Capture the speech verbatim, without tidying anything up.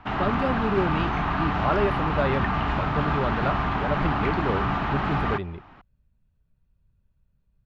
తంజావూరులోని ఈ ఆలయ సముదాయం పంతొమ్మిది వందల ఎనభై ఏడులో గుర్తించబడింది.